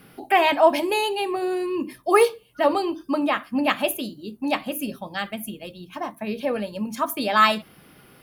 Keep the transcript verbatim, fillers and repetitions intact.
แกรนด์โอเพนนิ่งไงมึงอุ๊ยแล้วมึงมึงอยากมึงอยากให้สีมึงอยากให้สีของงานเป็นสีอะไรดีถ้าแบบ Fairy Tail อะไรเงี้ยมึงชอบสีอะไร